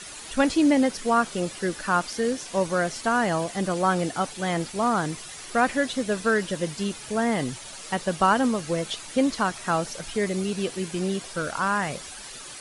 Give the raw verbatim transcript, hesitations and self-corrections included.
Twenty minutes walking through copses, over a stile, and along an upland lawn brought her to the verge of a deep glen, at the bottom of which Hintock House appeared immediately beneath her eye.